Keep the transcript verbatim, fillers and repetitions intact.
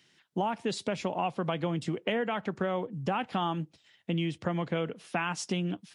Lock this special offer by going to air doctor pro dot com and use promo code fasting